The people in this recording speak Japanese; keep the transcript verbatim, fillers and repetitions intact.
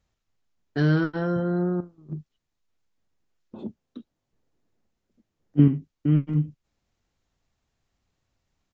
うーん。うん、うん、